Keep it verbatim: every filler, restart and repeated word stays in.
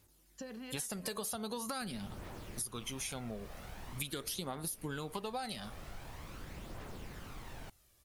Jestem tego samego zdania. Zgodził się Muł. Widocznie mamy wspólne upodobania.